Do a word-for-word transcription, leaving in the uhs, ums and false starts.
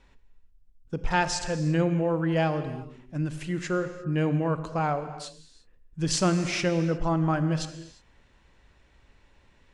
The past had no more reality, and the future no more clouds. The sun shone upon my mystery.